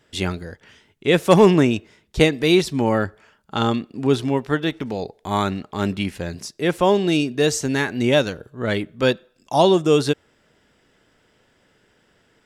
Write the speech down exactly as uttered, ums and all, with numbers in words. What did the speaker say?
younger. If only Kent Bazemore um, was more predictable on, on defense. If only this and that and the other, right? But all of those